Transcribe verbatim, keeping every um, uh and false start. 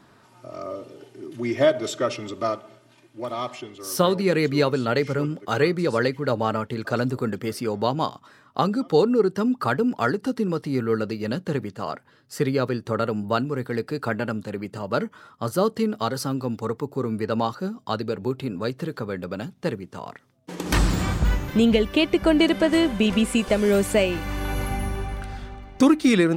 Saudi அரேபியாவில் நடைபெறும் அரேபிய வளைகுடா மாநாட்டில் கலந்து கொண்டு பேசிய ஒபாமா அங்கு போர் நிறுத்தம் கடும் அழுத்தத்தின் மத்தியில் உள்ளது என தெரிவித்தார். சிரியாவில் தொடரும் வன்முறைகளுக்கு கண்டனம் தெரிவித்த அவர் அசாத்தின் அரசாங்கம் பொறுப்பு கூறும் விதமாக அதிபர் புட்டின் வைத்திருக்க வேண்டும் என தெரிவித்தார். நீங்கள் கேட்டுக்கொண்டிருப்பது பிபிசி தமிழோசை. துருக்கியிலிருந்து